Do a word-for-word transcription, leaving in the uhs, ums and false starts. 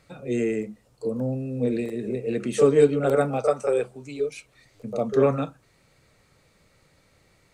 eh, con un, el, el episodio de una gran matanza de judíos en Pamplona,